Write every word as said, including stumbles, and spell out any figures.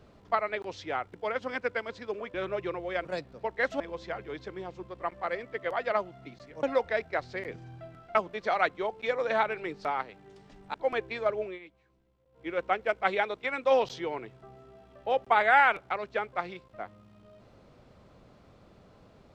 para negociar. Y por eso en este tema he sido muy claro, no, yo no voy a... Correcto. Porque eso es negociar, yo hice mis asuntos transparentes, que vaya a la justicia. Eso es lo que hay que hacer. La justicia. Ahora, yo quiero dejar el mensaje. Ha cometido algún hecho y lo están chantajeando. Tienen dos opciones. O pagar a los chantajistas